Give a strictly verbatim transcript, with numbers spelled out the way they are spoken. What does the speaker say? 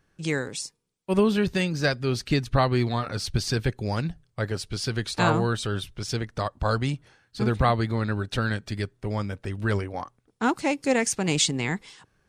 years. Well, those are things that those kids probably want a specific one, like a specific Star oh. Wars or a specific Barbie. So okay. they're probably going to return it to get the one that they really want. Okay, good explanation there.